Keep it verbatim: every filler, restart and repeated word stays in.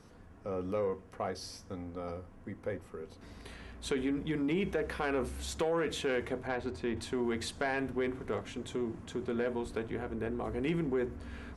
a lower price than uh, we paid for it. So you you need that kind of storage uh, capacity to expand wind production to to the levels that you have in Denmark, and even with